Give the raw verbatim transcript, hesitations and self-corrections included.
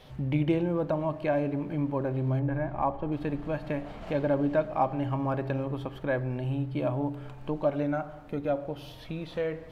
Detail में बताऊंगा क्या ये इम्पोर्टेंट रिमाइंडर है। आप सभी से रिक्वेस्ट है कि अगर अभी तक आपने हमारे चैनल को सब्सक्राइब नहीं किया हो तो कर लेना, क्योंकि आपको सी सेट